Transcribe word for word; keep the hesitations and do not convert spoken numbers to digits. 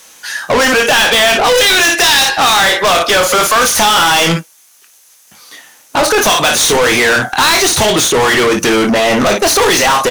I'll leave it at that, man. I'll leave it at that. All right, look, you know, for the first time, I was going to talk about the story here. I just told the story to a dude, man. Like, the story's out